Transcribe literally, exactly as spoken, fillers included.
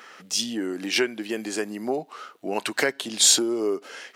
dit euh, les jeunes deviennent des animaux, ou en tout cas qu'ils se, euh,